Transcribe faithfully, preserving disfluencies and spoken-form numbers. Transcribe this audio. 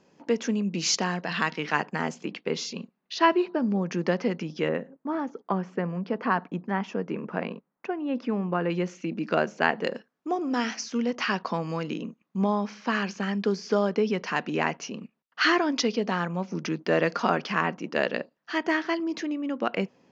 بتونیم بیشتر به حقیقت نزدیک بشیم. شبیه به موجودات دیگه ما از آسمون که تبعید نشدیم پایین، چون یکی اون بالا یه سیبی گاز زده. ما محصول تکاملیم. ما فرزند و زاده ی طبیعتیم. هر آنچه که در ما وجود داره کارکردی داره. حداقل میتونیم اینو با